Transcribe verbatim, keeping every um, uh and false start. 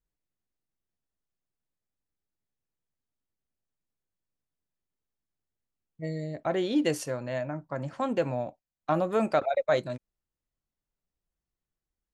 えーあれいいですよね。なんか日本でもあの文化があればいいのに。